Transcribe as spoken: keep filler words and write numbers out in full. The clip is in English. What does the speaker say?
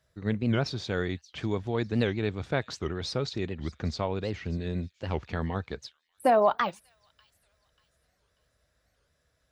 going to be necessary to avoid the negative effects that are associated with consolidation in the healthcare markets? So I